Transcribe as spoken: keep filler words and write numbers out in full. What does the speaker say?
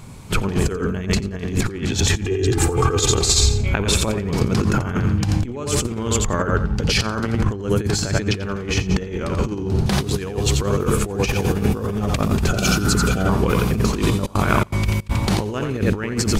twenty-third, nineteen ninety-three, just two days before Christmas. I was fighting with him at the time. He was, for the most part, a charming, prolific second-generation Dago who was the oldest brother of four children growing up on the test streets of Townwood in Cleveland, Ohio. Well, Lenny had brains of his